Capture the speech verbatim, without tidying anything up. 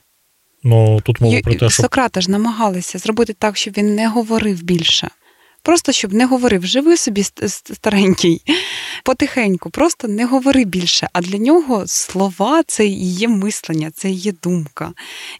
Ну, тут мова Ю... про те, що... Сократа ж намагалися зробити так, щоб він не говорив більше. Просто, щоб не говорив. Живи собі, старенький, потихеньку. Просто не говори більше. А для нього слова – це і є мислення, це і є думка.